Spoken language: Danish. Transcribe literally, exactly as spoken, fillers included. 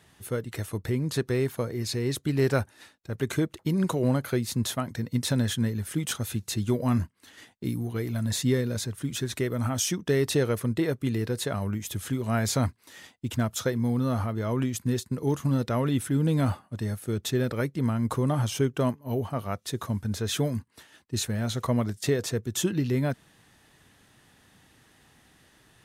før de kan få penge tilbage for S A S-billetter, der blev købt inden coronakrisen tvang den internationale flytrafik til jorden. E U-reglerne siger ellers, at flyselskaberne har syv dage til at refundere billetter til aflyste flyrejser. I knap tre måneder har vi aflyst næsten otte hundrede daglige flyvninger, og det har ført til, at rigtig mange kunder har søgt om og har ret til kompensation. Desværre så kommer det til at tage betydeligt længere